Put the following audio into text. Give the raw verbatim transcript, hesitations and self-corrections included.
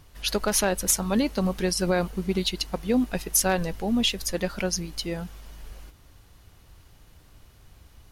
Что касается Сомали, то мы призываем увеличить объем официальной помощи в целях развития.